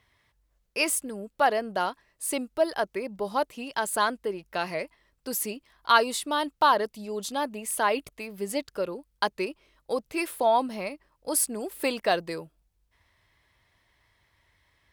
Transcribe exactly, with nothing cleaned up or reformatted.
ਇਸ ਨੂੰ ਭਰਨ ਦਾ ਸਿੰਪਲ ਅਤੇ ਬਹੁਤ ਹੀ ਆਸਾਨ ਤਰੀਕਾ ਹੈ, ਤੁਸੀਂ ਆਯੁਸ਼ਮਾਨ ਭਾਰਤ ਯੋਜਨਾ ਦੀ ਸਾਈਟ 'ਤੇ ਵਿਜ਼ਿਟ ਕਰੋ ਅਤੇ ਉੱਥੇ ਫਾਰਮ ਹੈ ਉਸ ਨੂੰ ਫਿਲ ਕਰ ਦਿਓ